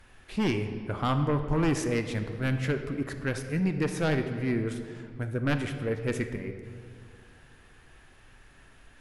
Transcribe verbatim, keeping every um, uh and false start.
He, the humble police agent, ventured to express any decided views when the magistrate hesitated.